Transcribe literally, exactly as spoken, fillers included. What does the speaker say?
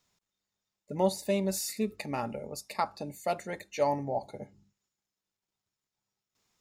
The most famous sloop commander was Captain Frederick John Walker.